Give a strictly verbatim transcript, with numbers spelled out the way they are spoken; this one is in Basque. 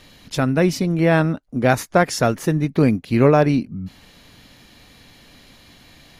Txandaizingean gaztak saltzen dituen kirolari